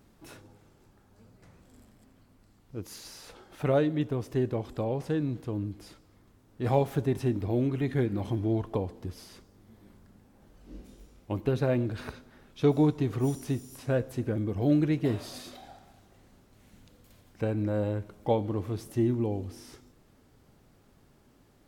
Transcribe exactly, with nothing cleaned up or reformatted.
Es freut mich, dass die doch da sind und ich hoffe, ihr seid hungrig heute nach dem Wort Gottes. Und das ist eigentlich schon eine gute Voraussetzung, wenn man hungrig ist. Dann äh, gehen wir auf ein Ziel los.